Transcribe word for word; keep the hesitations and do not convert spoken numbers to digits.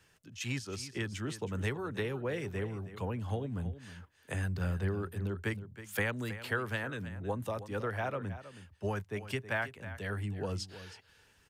Jesus, Jesus in Jerusalem, and they were a day away. They were going home, and and uh, they were in their big family caravan, and one thought the other had him, and boy, they get back, and there he was.